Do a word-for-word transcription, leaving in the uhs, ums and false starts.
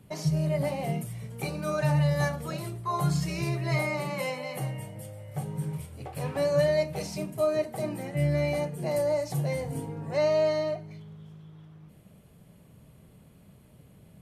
Decirle que ignorarla fue imposible y que me duele que sin poder tenerla ya que despedirme.